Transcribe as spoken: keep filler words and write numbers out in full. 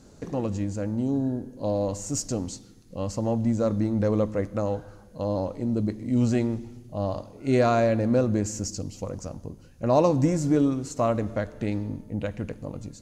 technologies and new uh, systems. Uh, some of these are being developed right now uh, in the using uh, A I and M L based systems, for example. And all of these will start impacting interactive technologies.